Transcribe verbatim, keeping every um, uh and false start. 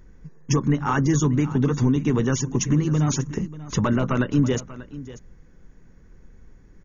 जो अपने आजिज और बेकुदरत होने की वजह से कुछ भी नहीं बना सकते। जब अल्लाह ताला इन जैसे